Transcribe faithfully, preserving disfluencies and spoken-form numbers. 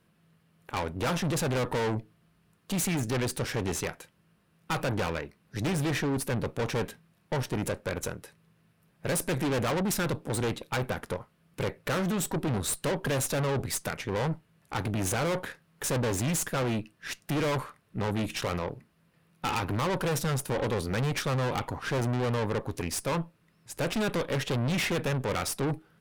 A od ďalších desať rokov tisícdeväťstošesťdesiat. A tak ďalej. Vždy zvyšujúc tento počet o štyridsať percent. Respektíve dalo by sa na to pozrieť aj takto. Pre každú skupinu sto kresťanov by stačilo, ak by za rok k sebe získali štyroch nových členov. A ak malo kresťanstvo o dosť menej členov ako šesť miliónov v roku tristo, stačí na to ešte nižšie tempo rastu,